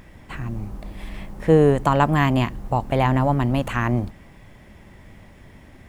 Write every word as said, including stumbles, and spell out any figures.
ทันคือตอนรับงานเนี่ยบอกไปแล้วนะว่ามันไม่ทัน